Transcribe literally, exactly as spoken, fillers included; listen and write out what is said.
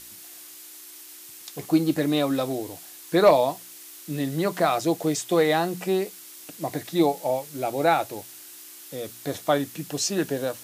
e quindi per me è un lavoro. Però nel mio caso questo è anche, ma perché io ho lavorato eh, per fare il più possibile per